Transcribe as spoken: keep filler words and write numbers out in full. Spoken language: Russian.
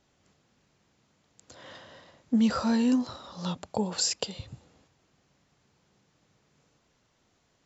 михаил лабковский